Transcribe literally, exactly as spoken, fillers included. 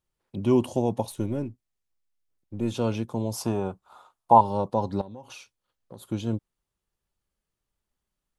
deux ou trois fois par semaine. Déjà, j'ai commencé euh, par, par de la marche parce que j'aime.